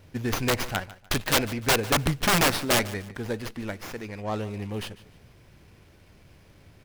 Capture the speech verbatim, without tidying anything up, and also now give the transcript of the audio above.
do this next time to kind of be better. There'd be too much lag there because I'd just be like sitting and wallowing in emotion.